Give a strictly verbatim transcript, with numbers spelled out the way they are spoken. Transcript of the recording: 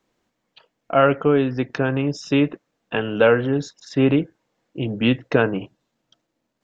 Arco is the county seat and largest city in Butte County.